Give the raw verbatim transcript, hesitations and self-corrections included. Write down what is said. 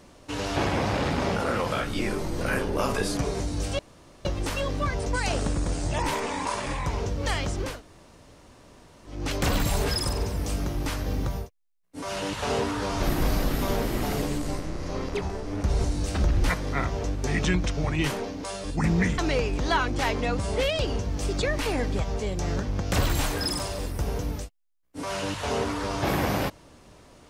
I don't know about you, but I love this move. Steel fart spray! Nice move. Agent twenty, we meet. I mean, long time no see. Did your hair get thinner?